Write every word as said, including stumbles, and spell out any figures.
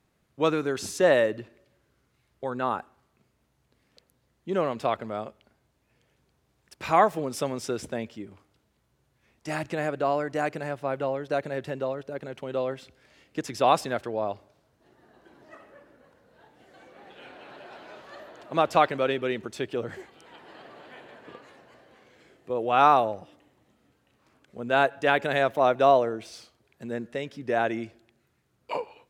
whether they're said or not. You know what I'm talking about. It's powerful when someone says thank you. Dad, can I have a dollar? Dad, can I have five dollars? Dad, can I have ten dollars? Dad, can I have twenty dollars? It gets exhausting after a while. I'm not talking about anybody in particular. But wow, when that, Dad, can I have five dollars? And then, thank you, Daddy. Oh,